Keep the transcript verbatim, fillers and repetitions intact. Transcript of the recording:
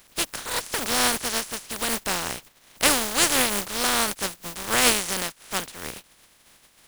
He cast a glance at us as he went by, a withering glance of brazen effrontery.